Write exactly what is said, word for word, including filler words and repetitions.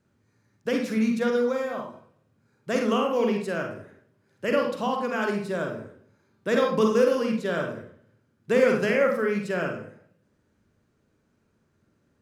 They treat each other well. They love on each other. They don't talk about each other. They don't belittle each other. They are there for each other.